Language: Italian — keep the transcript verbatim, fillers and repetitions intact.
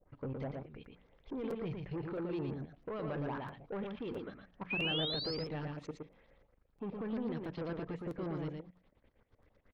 A quei tempi si glielo detto in collina, o a ballare, o al cinema, a far la lotta coi ragazzi. In collina facevate queste cose?